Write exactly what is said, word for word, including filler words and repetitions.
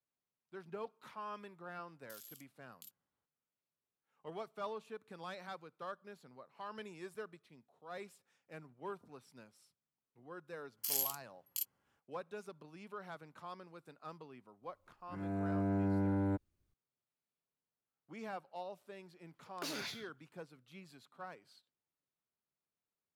There's no common ground there to be found. Or what fellowship can light have with darkness, and what harmony is there between Christ and worthlessness? The word there is Belial. What does a believer have in common with an unbeliever? What common ground is there? We have all things in common here because of Jesus Christ.